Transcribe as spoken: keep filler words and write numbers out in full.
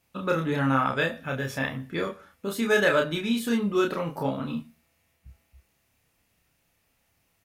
L'albero di una nave, ad esempio, lo si vedeva diviso in due tronconi.